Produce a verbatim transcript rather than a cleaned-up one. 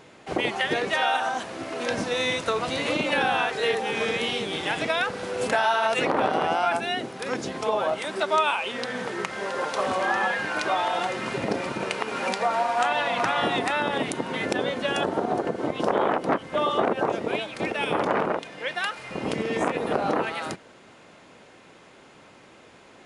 めちゃめちゃ苦しい時になって不意になぜかなぜかぶち壊すユクトパワーユクトパワーユクトパワーはいはいはいめちゃめちゃ厳しい時とやつが不意にくれたくれたくれた